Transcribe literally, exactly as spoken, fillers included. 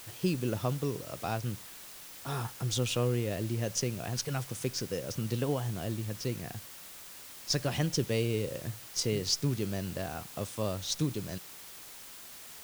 helt vildt humble, og bare sådan, ah, I'm so sorry, og alle de her ting, og han skal nok få fikset det, og sådan, det lover han, og alle de her ting, og så går han tilbage øh, til studiemanden der, og får studiemanden